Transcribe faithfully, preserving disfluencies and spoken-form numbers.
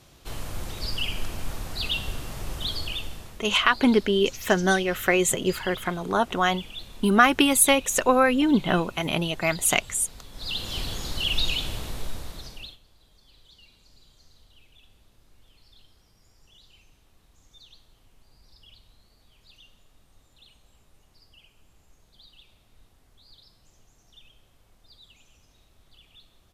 They happen to be a familiar phrase that you've heard from a loved one. You might be a six, or you know an Enneagram six.